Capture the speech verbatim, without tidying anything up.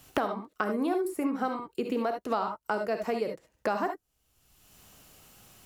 तम् अन्यं सिंहम् इति मत्वा अकथयत्। कः